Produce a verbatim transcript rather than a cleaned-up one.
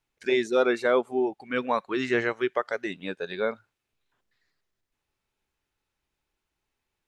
Três horas já eu vou comer alguma coisa e já já vou ir pra academia, tá ligado?